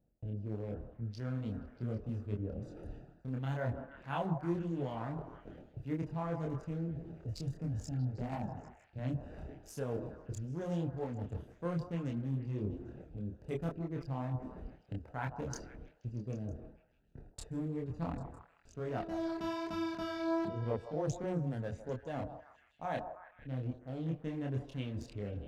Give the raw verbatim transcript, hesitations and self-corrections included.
your journey throughout these videos. So no matter how good you are, if your guitar is out of tune, it's just going to sound bad, okay? So it's really important that the first thing that you do when you pick up your guitar and practice is you're going to tune your guitar straight up. You go four strings and then that's flipped out. All right, now the only thing that has changed here